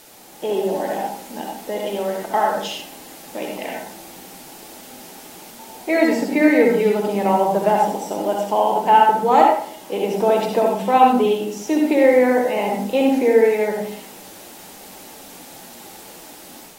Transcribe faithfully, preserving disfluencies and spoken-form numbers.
aorta, the aortic arch right there. Here is a superior view looking at all of the vessels. So let's follow the path of blood. It is going to go from the superior and inferior